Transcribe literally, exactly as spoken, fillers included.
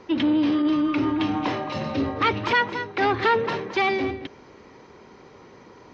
अच्छा तो हम चल